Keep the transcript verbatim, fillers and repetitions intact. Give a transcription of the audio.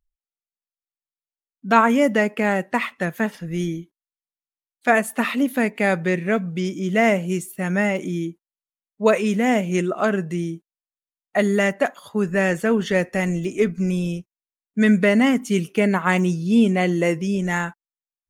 ضع يدك تحت فخذي فأستحلفك بالرب إله السماء وإله الأرض ألا تأخذ زوجة لابني من بنات الكنعانيين الذين